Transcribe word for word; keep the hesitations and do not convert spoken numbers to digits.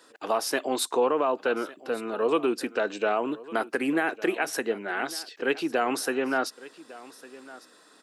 A vlastne on skóroval ten, ten rozhodujúci touchdown na tri a sedemnásť, tretí down sedemnásť